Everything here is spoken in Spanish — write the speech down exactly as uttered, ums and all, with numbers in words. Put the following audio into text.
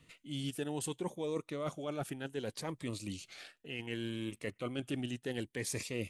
Y tenemos otro jugador que va a jugar la final de la Champions League, en el que actualmente milita en el P S G,